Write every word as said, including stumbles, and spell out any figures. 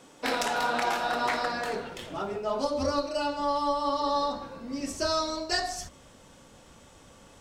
Mamy nowy program. Nie są